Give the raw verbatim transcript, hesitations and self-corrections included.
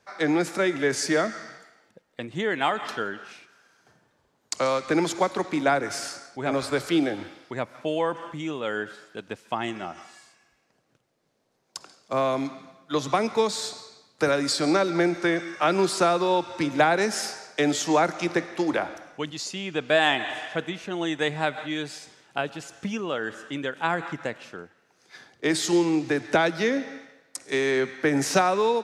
En nuestra iglesia, and here in our church, uh, tenemos cuatro pilares we have, que nos definen. We have four pillars that define us. Um, los bancos tradicionalmente han usado pilares en su arquitectura. When you see the bank, traditionally they have used uh, just pillars in their architecture. Es un detalle eh, pensado